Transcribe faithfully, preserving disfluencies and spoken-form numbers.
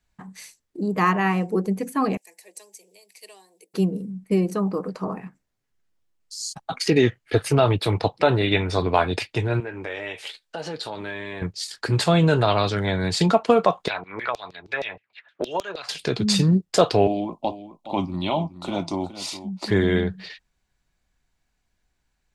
이 나라의 모든 특성을 약간 결정짓는 그런 느낌이 들 정도로 더워요. 확실히 베트남이 좀 덥다는 얘기는 저도 많이 듣긴 했는데, 사실 저는 근처에 있는 나라 중에는 싱가포르밖에 안 가봤는데, 오월에 갔을 때도 음. 진짜 더웠거든요. 그래도 그